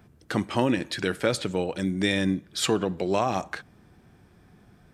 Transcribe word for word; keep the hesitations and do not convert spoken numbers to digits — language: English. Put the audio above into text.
component to their festival and then sort of block